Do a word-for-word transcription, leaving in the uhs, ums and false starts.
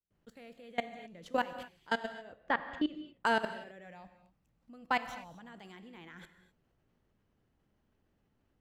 โอเคโอเคใจเย็นเดี๋ยวช่วยเอ่อจัดที่เอ่อเดี๋ยวเดี๋ยวเดี๋ยวมึงไปขอมะนาวแต่งงานที่ไหนนะ